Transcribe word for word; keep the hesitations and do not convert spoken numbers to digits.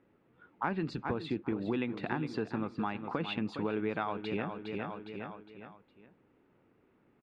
I don't suppose you'd be willing to answer some of my questions while we're out here?